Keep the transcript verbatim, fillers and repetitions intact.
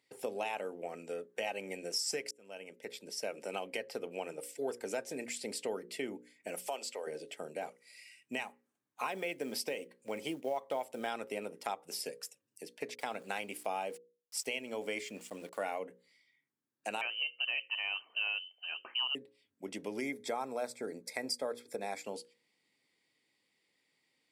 The latter one, the batting in the sixth and letting him pitch in the seventh. And I'll get to the one in the fourth because that's an interesting story too, and a fun story as it turned out. Now, I made the mistake when he walked off the mound at the end of the top of the sixth. His pitch count at ninety-five, standing ovation from the crowd. And I would you believe Jon Lester in ten starts with the Nationals